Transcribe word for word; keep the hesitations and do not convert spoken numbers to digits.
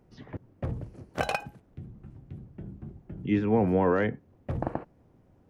Use one more, right?